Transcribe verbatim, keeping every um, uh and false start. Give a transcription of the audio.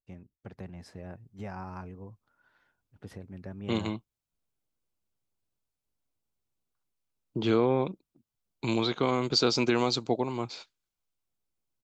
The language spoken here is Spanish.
quien pertenece a, ya a algo, especialmente a mi edad. Ujú. Yo, música, empecé a sentirme hace poco nomás.